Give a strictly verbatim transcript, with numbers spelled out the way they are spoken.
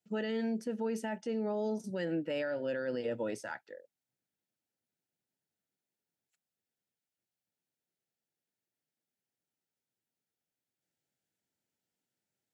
put into voice acting roles when they are literally a voice actor.